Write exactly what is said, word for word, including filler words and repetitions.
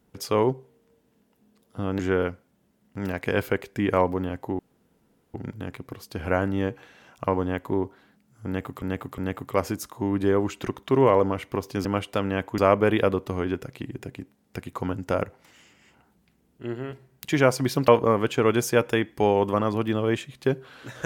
vecou, že nejaké efekty alebo nejakú, nejaké proste hranie alebo nejakú, nejakú, nejakú, nejakú klasickú dejovú štruktúru, ale máš proste, máš tam nejakú zábery a do toho ide taký, taký, taký komentár. Mm-hmm. Čiže asi by som dal večer o desiatej po dvanásťhodinovej šichte.